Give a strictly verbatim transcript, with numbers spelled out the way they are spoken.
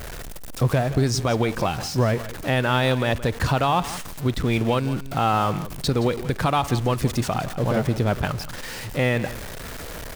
Okay. Because it's my weight class. Right. And I am at the cutoff between one, um, so the weight, the cutoff is one fifty-five, okay. one fifty-five pounds. And